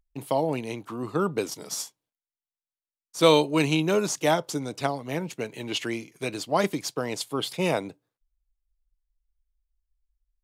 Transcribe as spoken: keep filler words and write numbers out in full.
and following and grew her business. So when he noticed gaps in the talent management industry that his wife experienced firsthand,